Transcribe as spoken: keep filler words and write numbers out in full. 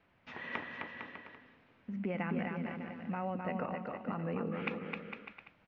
Zbieramy. Mało tego, mamy już